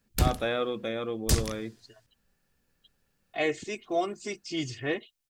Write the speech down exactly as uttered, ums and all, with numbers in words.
हाँ, तैयार हो तैयार हो, बोलो भाई। ऐसी कौन सी चीज है